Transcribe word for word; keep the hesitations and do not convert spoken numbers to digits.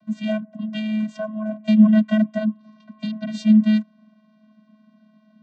confiar de Zamora. Tengo una carta del presidente